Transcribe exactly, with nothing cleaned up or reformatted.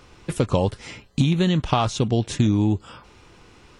difficult, even impossible to